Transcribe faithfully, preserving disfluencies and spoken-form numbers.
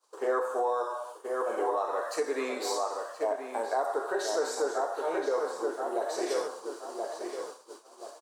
prepare for, prepare and do a lot of activities. A lot of activities. And after Christmas, there's a kind of relaxation. relaxation.